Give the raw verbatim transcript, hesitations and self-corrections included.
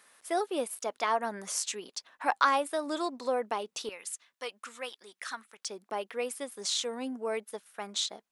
Sylvia stepped out on the street, her eyes a little blurred by tears, but greatly comforted by Grace's assuring words of friendship.